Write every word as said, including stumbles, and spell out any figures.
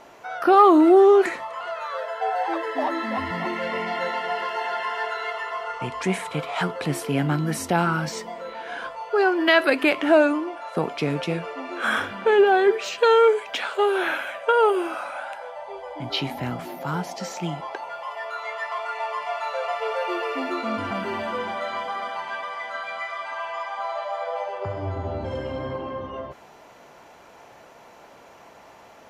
Gold! They drifted helplessly among the stars. We'll never get home, thought Jojo. And I'm so tired. Oh. And she fell fast asleep.